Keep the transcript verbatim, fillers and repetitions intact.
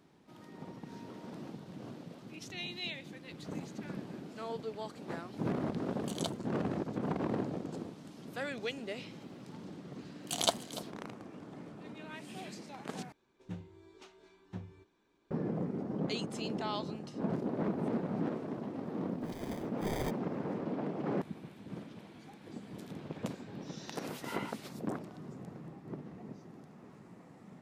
Are you staying here if I nip to these tires? No, we'll be walking down. Very windy. And your life force is that about? eighteen thousand.